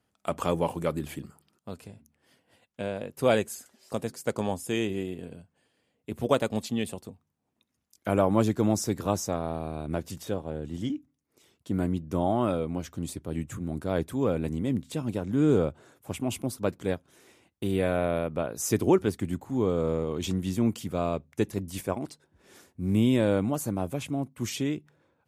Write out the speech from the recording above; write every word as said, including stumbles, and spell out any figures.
après avoir regardé le film. Ok. Euh, toi, Alex, quand est-ce que tu as commencé et, euh, et pourquoi tu as continué surtout? Alors, moi, j'ai commencé grâce à ma petite sœur euh, Lily, qui m'a mis dedans. Euh, moi, je ne connaissais pas du tout le manga et tout. Euh, l'animé, elle me dit, tiens, regarde-le. Euh, franchement, je pense que ça va te plaire. Et euh, bah, c'est drôle parce que du coup, euh, j'ai une vision qui va peut-être être différente. Mais euh, moi, ça m'a vachement touché